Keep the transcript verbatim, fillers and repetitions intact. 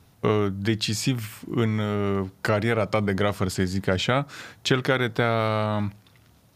decisiv în cariera ta de grafer, să zic așa, cel care te-a